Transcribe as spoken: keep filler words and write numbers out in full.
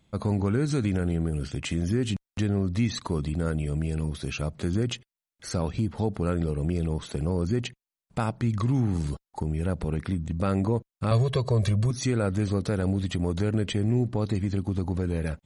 La congoleză din anii o mie nouă sute cincizeci, genul disco din anii o mie nouă sute șaptezeci sau hip-hopul anilor o mie nouă sute nouăzeci, Papi Groove, cum era poreclit de Bango, a avut o contribuție la dezvoltarea muzicii moderne ce nu poate fi trecută cu vederea.